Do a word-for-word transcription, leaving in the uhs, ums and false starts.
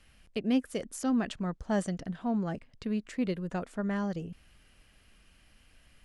It makes it so much more pleasant and homelike to be treated without formality.